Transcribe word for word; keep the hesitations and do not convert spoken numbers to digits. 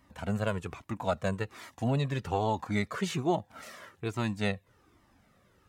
다른 사람이 좀 바쁠 것 같다는데 부모님들이 더 그게 크시고 그래서 이제